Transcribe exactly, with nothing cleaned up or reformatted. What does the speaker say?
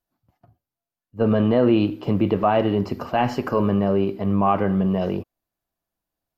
The Manelli can be divided into classical Manelli and modern Manelli.